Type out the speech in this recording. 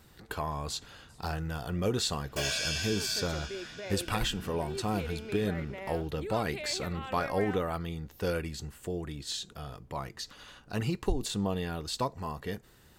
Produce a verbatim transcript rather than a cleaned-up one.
cars and uh, and motorcycles, and his uh, his passion for a long time has been older bikes, and by older I mean thirties and forties uh, bikes. And he pulled some money out of the stock market